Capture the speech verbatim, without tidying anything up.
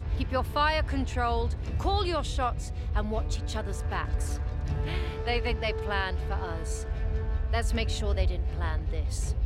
Keep your fire controlled, call your shots, and watch each other's backs. They think they planned for us. Let's make sure they didn't plan this.